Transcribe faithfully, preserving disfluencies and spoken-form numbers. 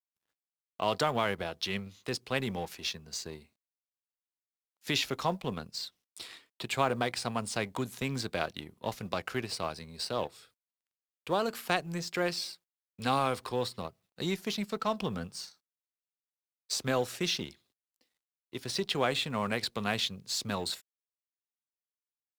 Oh, don't worry about Jim. There's plenty more fish in the sea. Fish for compliments. To try to make someone say good things about you, often by criticising yourself. Do I look fat in this dress? No, of course not. Are you fishing for compliments? Smell fishy. If a situation or an explanation smells